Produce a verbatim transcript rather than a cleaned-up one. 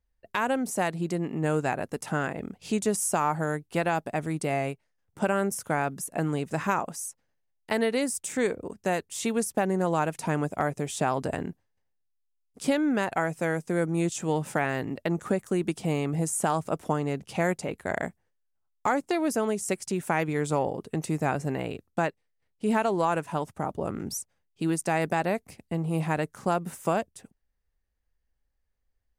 Adam said he didn't know that at the time. He just saw her get up every day, put on scrubs, and leave the house. And it is true that she was spending a lot of time with Arthur Sheldon. Kim met Arthur through a mutual friend and quickly became his self-appointed caretaker. Arthur was only sixty-five years old in two thousand eight, but he had a lot of health problems. He was diabetic, and he had a club foot.